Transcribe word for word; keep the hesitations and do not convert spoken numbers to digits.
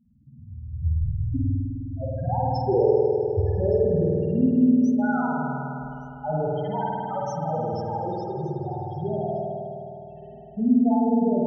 I was trapped outside his house in his backyard. He followed the